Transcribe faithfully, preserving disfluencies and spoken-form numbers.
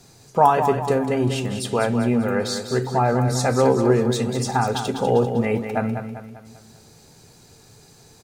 Private donations were numerous, requiring several rooms in his house to coordinate them.